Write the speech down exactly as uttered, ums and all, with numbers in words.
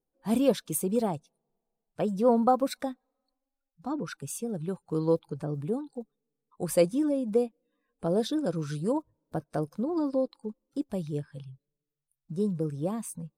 орешки собирать. Пойдем, бабушка. Бабушка села в легкую лодку-долбленку, усадила Иде, положила ружье, подтолкнула лодку и поехали. День был ясный,